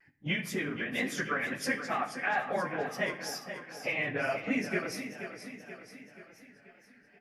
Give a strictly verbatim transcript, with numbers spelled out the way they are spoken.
YouTube and Instagram and TikTok at Orville Takes. And uh, please give us.